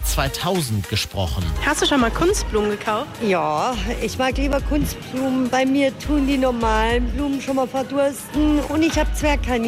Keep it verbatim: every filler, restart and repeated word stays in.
zweitausend gesprochen. Hast du schon mal Kunstblumen gekauft? Ja, ich mag lieber Kunstblumen. Bei mir tun die normalen Blumen schon mal verdursten und ich habe Zwergkaninchen.